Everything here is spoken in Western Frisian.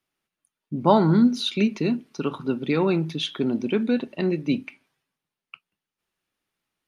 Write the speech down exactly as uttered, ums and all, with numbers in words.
Bannen slite troch de wriuwing tusken it Rubber en de dyk.